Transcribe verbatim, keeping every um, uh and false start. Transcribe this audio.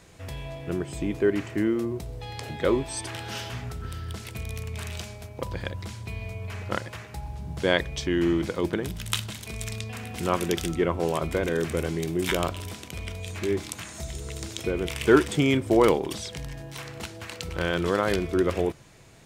Number C thirty-two, Ghost. What the heck? Alright, back to the opening. Not that it can get a whole lot better, but I mean, we've got six, seven, thirteen foils. And we're not even through the whole